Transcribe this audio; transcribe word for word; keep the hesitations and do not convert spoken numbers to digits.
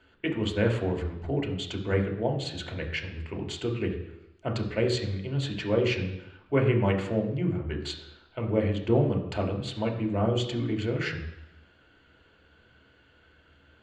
It was therefore of importance to break at once his connection with Lord Studley, and to place him in a situation where he might form new habits, and where his dormant talents might be roused to exertion.